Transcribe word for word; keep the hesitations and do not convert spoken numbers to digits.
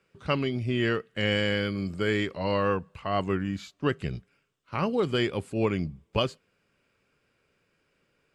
coming here and they are poverty stricken. How are they affording bus?